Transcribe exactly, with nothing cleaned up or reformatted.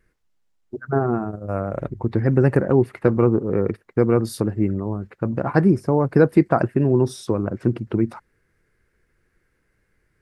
انا كنت بحب اذاكر قوي في كتاب رياض في كتاب رياض الصالحين، اللي هو كتاب حديث، هو كتاب فيه بتاع ألفين ونص ولا ألفين وتلتمية.